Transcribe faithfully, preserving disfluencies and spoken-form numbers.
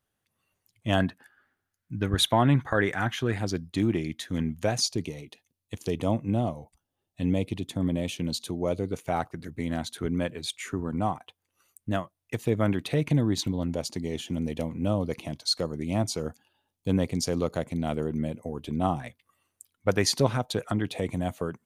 And the responding party actually has a duty to investigate if they don't know and make a determination as to whether the fact that they're being asked to admit is true or not. Now, if they've undertaken a reasonable investigation and they don't know, they can't discover the answer, then they can say, look, I can neither admit or deny. But they still have to undertake an effort